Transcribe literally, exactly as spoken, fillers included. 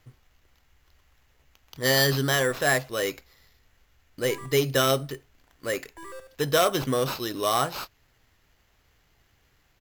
As a matter of fact, like, like they dubbed, like, the dub is mostly lost.